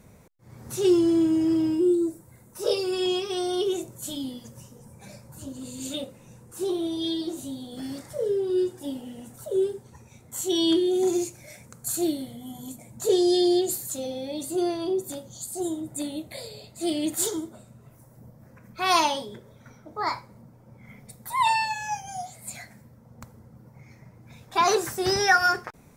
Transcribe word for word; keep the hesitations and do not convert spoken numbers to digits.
Cheese, cheese, cheese, cheese, cheese, cheese, cheese, cheese, cheese, cheese. Hey, what? Cheese. Can you see on?